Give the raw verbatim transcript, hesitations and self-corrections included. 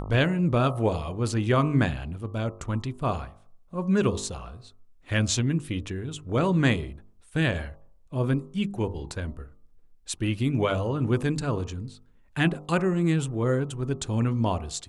Baron Bavois was a young man of about twenty-five, of middle size, handsome in features, well-made, fair, of an equable temper, speaking well and with intelligence, and uttering his words with a tone of modesty.